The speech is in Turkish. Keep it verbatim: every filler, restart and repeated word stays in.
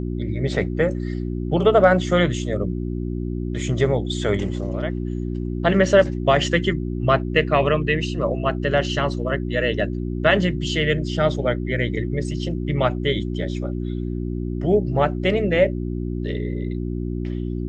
ilgimi çekti. Burada da ben şöyle düşünüyorum. Düşüncemi söyleyeyim son olarak. Hani mesela baştaki madde kavramı demiştim ya, o maddeler şans olarak bir araya geldi. Bence bir şeylerin şans olarak bir araya gelmesi için bir maddeye ihtiyaç var. Bu maddenin de e,